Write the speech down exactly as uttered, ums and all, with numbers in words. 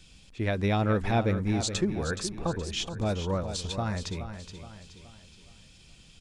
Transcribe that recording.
She had the honor of having these two works published by the Royal Society.